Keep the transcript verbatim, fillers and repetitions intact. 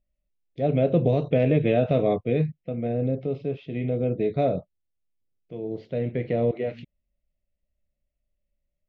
यार मैं तो बहुत पहले गया था वहां पे। तब मैंने तो सिर्फ श्रीनगर देखा। तो उस टाइम पे क्या हो गया कि